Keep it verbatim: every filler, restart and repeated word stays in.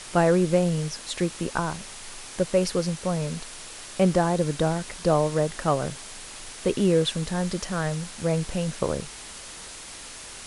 Fiery veins streaked the eye. The face was inflamed, and dyed of a dark, dull red color. The ears from time to time rang painfully.